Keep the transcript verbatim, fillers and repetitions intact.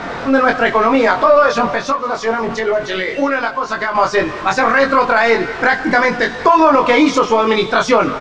de nuestra economía. Todo eso empezó con la señora Michelle Bachelet. Una de las cosas que vamos a hacer va a ser retrotraer prácticamente todo lo que hizo su administración.